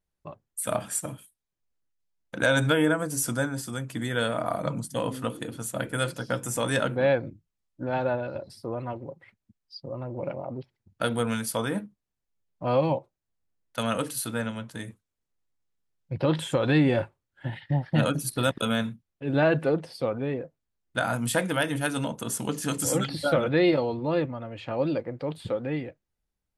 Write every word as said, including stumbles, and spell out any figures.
صح صح. لا انا دماغي رمت السودان، السودان كبيرة على مستوى افريقيا، بس بعد كده افتكرت السعودية اكبر. السودان. لا لا لا لا، السودان أكبر. السودان أكبر يا معلم. اكبر من السعودية. أه. طب انا قلت السودان، امال انت ايه؟ أنت قلت السعودية. انا قلت السودان بامان. لا، أنت قلت السعودية. لا مش هكدب عادي، مش عايز النقطة، بس قلت قلت قلت السودان فعلا. السعودية والله، ما أنا مش هقول لك، أنت قلت السعودية.